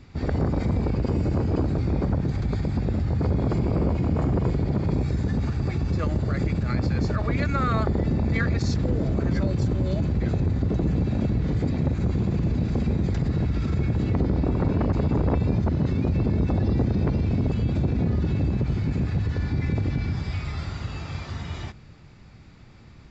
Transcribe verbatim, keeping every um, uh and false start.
We don't recognize this. Are we in the near his school, his old school? Yeah.